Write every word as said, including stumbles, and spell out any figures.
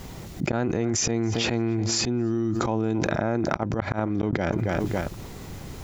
Gan Eng Seng, Cheng Xinru Colin, and Abraham Logan.